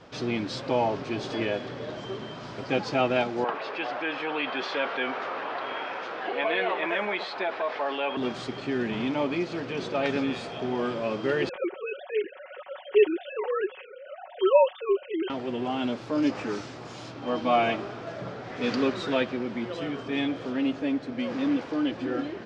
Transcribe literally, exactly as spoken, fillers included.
actually installed just yet, but that's how that works. Just visually deceptive. And then, and then we step up our level of security. You know, these are just items for uh, very out with a line of furniture, whereby it looks like it would be too thin for anything to be in the furniture.